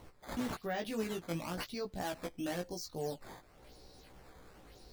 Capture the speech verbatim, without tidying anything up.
He graduated from Osteopathic Medical School.